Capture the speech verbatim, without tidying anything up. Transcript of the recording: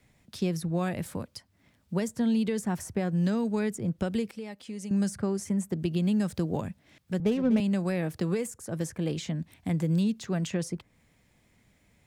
Kiev's war effort. Western leaders have spared no words in publicly accusing Moscow since the beginning of the war, but they remain aware of the risks of escalation and the need to ensure security.